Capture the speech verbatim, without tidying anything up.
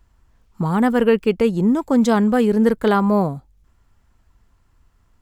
மாணவர்கள் கிட்ட இன்னும் கொஞ்சம் அன்பா இருந்திருக்கலாமோ?